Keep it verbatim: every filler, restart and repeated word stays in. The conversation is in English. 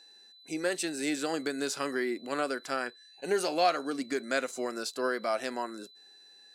he mentions he's only been this hungry one other time. And there's a lot of really good metaphor in this story about him on his